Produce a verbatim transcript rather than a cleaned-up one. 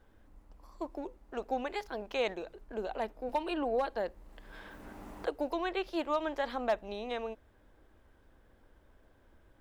คือกูหรือกูไม่ได้สังเกตหรือหรืออะไรกูก็ไม่รู้อะแต่แต่กูก็ไม่ได้คิดว่ามันจะทำแบบนี้ไงมึง